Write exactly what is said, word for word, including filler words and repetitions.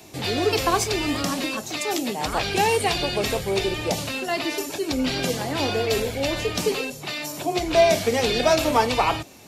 모르겠다 하시는 분들한테 다 추천입니다. 자, 뼈의 장국 먼저 보여드릴게요. 슬라이드 십칠 인치잖아요. 네, 이거 십칠 솜인데 그냥 일반 솜 아니고 앞